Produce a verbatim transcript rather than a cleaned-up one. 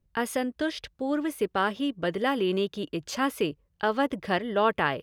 असंतुष्ट पूर्व सिपाही बदला लेने की इच्छा से अवध घर लौट आए।